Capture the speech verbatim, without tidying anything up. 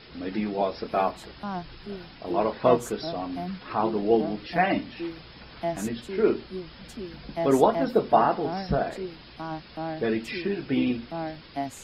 Maybe it was about a lot of focus on how the world will change. And it's true. But what does the Bible say? That it should be